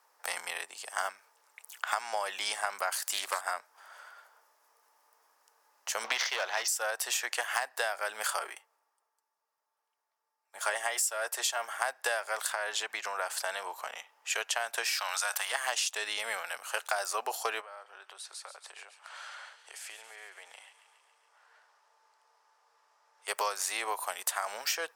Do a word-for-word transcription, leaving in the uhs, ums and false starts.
بین میره دیگه، هم هم مالی هم وقتی و هم چون بی خیال هشت ساعتشو که حداقل میخوابی، میخوای هشت ساعتش هم حداقل خرج بیرون رفتنه بکنی، شاید چند تا شانزده تا یه هشت تا دیگه میمونه، میخوای غذا بخوری به هر حال دو سه ساعتشو، یه فیلمی ببینی، یه بازی بکنی، تموم شد.